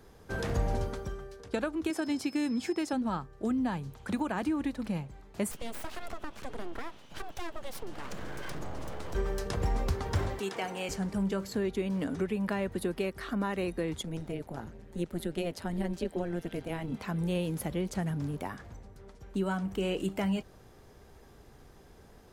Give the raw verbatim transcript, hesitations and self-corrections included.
여러분께서는 지금 휴대전화, 온라인, 그리고 라디오를 통해 에스비에스 한국어 프로그램과 함께하고 계십니다. 이 땅의 전통적 소유주인 루링가의 부족의 카마렉을 주민들과 이 부족의 전현직 원로들에 대한 답례의 인사를 전합니다. 이와 함께 이 땅의